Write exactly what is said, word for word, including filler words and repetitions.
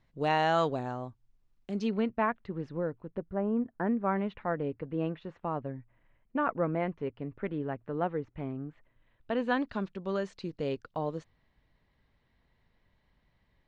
Well, well." And he went back to his work with the plain, unvarnished heartache of the anxious father, not romantic and pretty like the lover's pangs, but as uncomfortable as toothache all the